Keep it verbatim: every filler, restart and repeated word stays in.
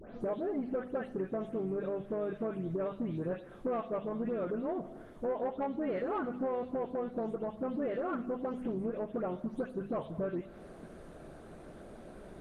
Ja, det er islagt sterkere sanksjoner for, for Libya tidligere, og akkurat man vil gjøre det nå. Og, og kan dere være med på, på, på en sånn debatt? Kan dere være med på sanksjoner og for land som støtter stater terrorist?